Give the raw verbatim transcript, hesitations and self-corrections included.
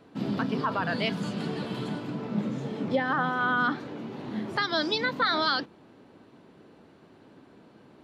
秋葉原です。いやー、多分皆さんは